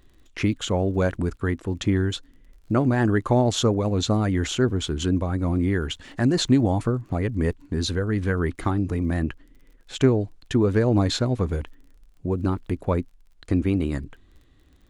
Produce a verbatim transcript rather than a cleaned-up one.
cheeks all wet with grateful tears. No man recalls so well as I your services in bygone years, and this new offer, I admit, is very, very kindly meant. Still, to avail myself of it would not be quite convenient.